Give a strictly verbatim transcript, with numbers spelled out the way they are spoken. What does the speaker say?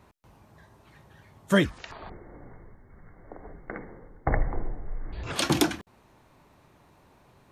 Free.